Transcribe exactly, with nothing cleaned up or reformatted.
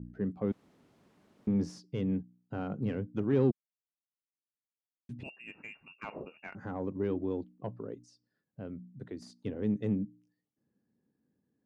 impose things in uh, you know the real how the real world operates, um, because you know in in